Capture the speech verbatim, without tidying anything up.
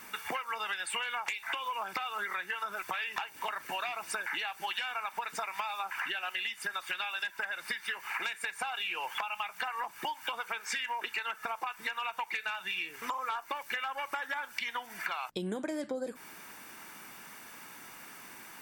pueblo de Venezuela en todos los estados y regiones del país a incorporarse y a apoyar a la Fuerza Armada y a la Milicia Nacional en este ejercicio necesario para marcar los puntos defensivos y que nuestra patria no la toque nadie, no la toque la bota yanqui nunca. En nombre del Poder